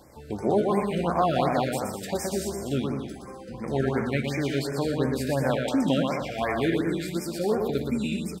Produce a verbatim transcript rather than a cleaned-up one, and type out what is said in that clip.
The Warlock and I got some Tesla glue. In order to make sure this color didn't stand out too much, I later used this color for the beads